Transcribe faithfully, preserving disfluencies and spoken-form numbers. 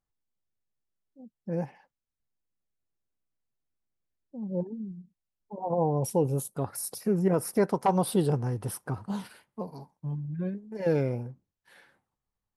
え、うんああ、そうですか。スケ、いや、スケート楽しいじゃないですか。あうんええ、